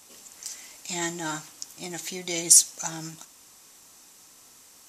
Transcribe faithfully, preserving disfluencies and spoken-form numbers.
And uh, in a few days, um,